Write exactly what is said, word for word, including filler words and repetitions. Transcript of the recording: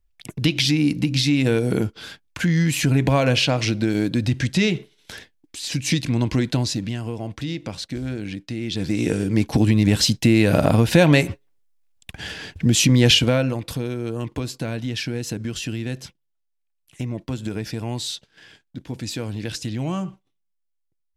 dès que j'ai, dès que j'ai euh, plus eu sur les bras la charge de, de député, tout de suite, mon emploi du temps s'est bien re-rempli parce que j'étais, j'avais euh, mes cours d'université à, à refaire, mais je me suis mis à cheval entre un poste à l'I H E S à Bure-sur-Yvette et mon poste de référence de professeur à l'Université Lyon un.